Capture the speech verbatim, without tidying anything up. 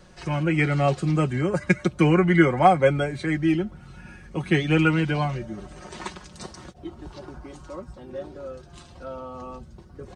Şu anda yerin altında diyor. Doğru biliyorum ha, ben de şey değilim. Okey, ilerlemeye devam ediyoruz.